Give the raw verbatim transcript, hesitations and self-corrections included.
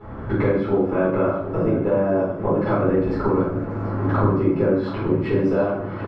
the Ghost Warfare, but I think they're on the cover they just call it Call of Duty Ghost, which is uh,